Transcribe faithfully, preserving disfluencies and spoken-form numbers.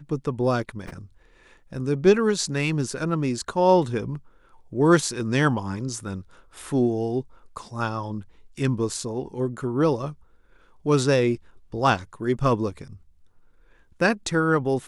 with the black man, and the bitterest name his enemies called him, worse in their minds than fool, clown, imbecile, or guerrilla, was a black Republican. That terrible